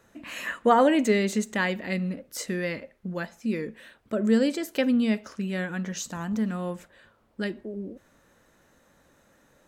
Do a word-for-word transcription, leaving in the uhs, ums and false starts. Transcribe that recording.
What I want to do is just dive into it with you, but really just giving you a clear understanding of like